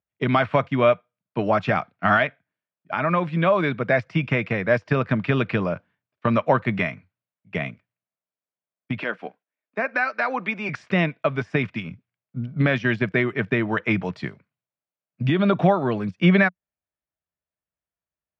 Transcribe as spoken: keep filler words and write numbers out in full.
It might fuck you up, but watch out. All right. I don't know if you know this, but that's T K K. That's Tilikum Killa Killa from the Orca gang. Gang. Be careful. That that that would be the extent of the safety measures if they if they were able to. Given the court rulings, even after